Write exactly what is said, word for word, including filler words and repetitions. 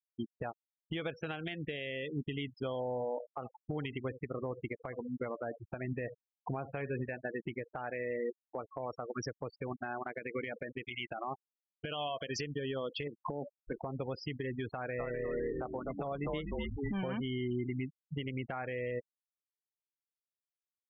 Io personalmente utilizzo alcuni di questi prodotti che poi comunque, vabbè, giustamente come al solito si tende ad etichettare qualcosa come se fosse una, una categoria ben definita, no? Però per esempio io cerco per quanto possibile di usare saponi solidi mm-hmm. o di, di limitare